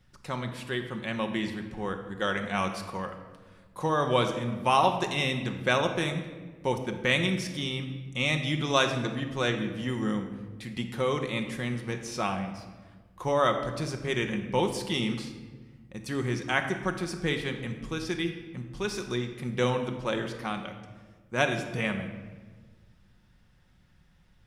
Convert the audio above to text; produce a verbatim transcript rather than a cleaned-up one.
Coming straight from M L B's report regarding Alex Cora. Cora was involved in developing both the banging scheme and utilizing the replay review room to decode and transmit signs. Cora participated in both schemes, and through his active participation implicitly, implicitly condoned the player's conduct. That is damning.